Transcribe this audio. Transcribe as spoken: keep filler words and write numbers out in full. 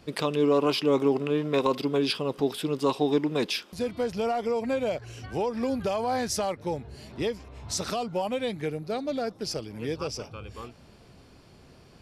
Մի քանի օր առաջ լրագրողներին մեղադրում էր իշխանափոխությունը ձախողելու մեջ։ Ձերպես լրագրողները, որ լուն դավա են սարքում եւ սխալ բաներ են գրում, դա մը այդպես է լինում, եթե ասա։